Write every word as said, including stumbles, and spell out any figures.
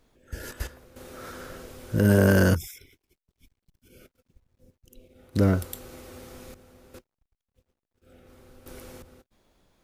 Eh, dai.